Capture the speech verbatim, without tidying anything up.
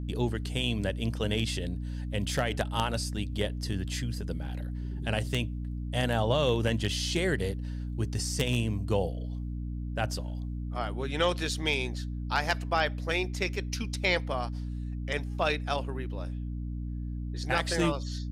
He overcame that inclination and tried to honestly get to the truth of the matter. And I think N L O then just shared it with the same goal. That's all. All right. Well, you know what this means. I have to buy a plane ticket to Tampa and fight El Horrible. There's nothing Actually, else.